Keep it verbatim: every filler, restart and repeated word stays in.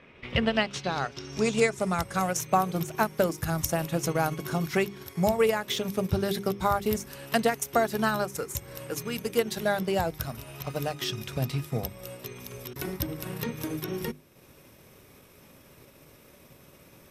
In the next hour, we'll hear from our correspondents at those camp centres around the country, more reaction from political parties and expert analysis as we begin to learn the outcome of election twenty-four.